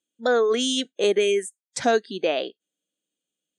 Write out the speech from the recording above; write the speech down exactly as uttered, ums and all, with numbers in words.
believe it is Turkey Day.